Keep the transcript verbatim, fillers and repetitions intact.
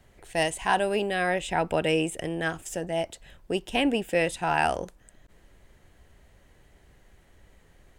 First, how do we nourish our bodies enough so that we can be fertile?